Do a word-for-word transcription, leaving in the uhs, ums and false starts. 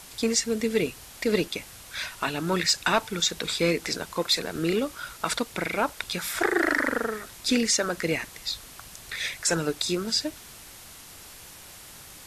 κίνησε να τη βρει. Τη βρήκε. Αλλά μόλις άπλωσε το χέρι της να κόψει ένα μήλο, αυτό πραπ και φρρρρ κύλησε μακριά της. Ξαναδοκίμασε